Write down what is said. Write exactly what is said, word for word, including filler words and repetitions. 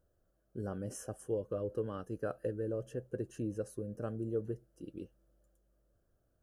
La messa a fuoco automatica è veloce e precisa su entrambi gli obiettivi.